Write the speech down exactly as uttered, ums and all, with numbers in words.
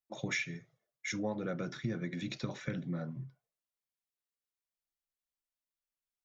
Crochet, jouant de la batterie avec Victor Feldman.